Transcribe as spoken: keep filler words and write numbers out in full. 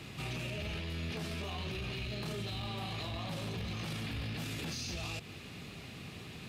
falling in love. Shot